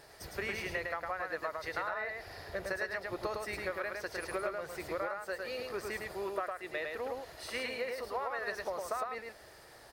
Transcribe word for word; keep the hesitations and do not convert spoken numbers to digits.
sprijine campania de vaccinare, înțelegem cu toții că vrem să circulăm în siguranță, inclusiv cu taximetru, și ei sunt oameni responsabili